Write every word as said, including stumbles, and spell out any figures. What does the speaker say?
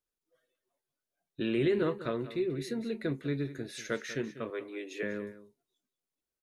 Leelenau County recently completed construction of a new jail.